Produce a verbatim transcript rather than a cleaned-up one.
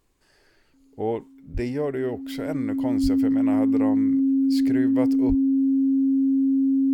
Och det gör det ju också ännu konstigt. För jag menar, hade de skruvat upp